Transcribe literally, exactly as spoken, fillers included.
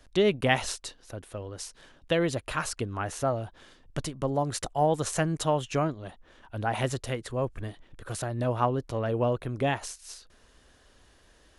"Dear guest," said Pholus, "there is a cask in my cellar, but it belongs to all the centaurs jointly, and I hesitate to open it because I know how little they welcome guests."